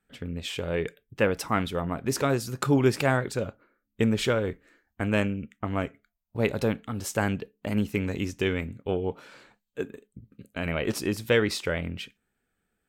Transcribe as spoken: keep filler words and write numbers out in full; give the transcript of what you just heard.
in this show, there are times where I'm like, this guy is the coolest character in the show, and then I'm like, wait, I don't understand anything that he's doing. Or anyway, it's it's very strange.